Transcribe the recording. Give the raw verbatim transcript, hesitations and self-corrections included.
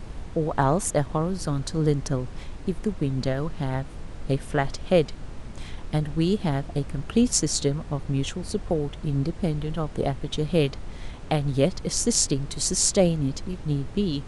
or else a horizontal lintel if the window have a flat head. And we have a complete system of mutual support independent of the aperture head, and yet assisting to sustain it if need be.